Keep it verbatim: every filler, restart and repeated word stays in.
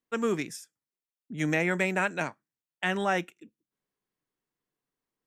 the movies. You may or may not know. And like,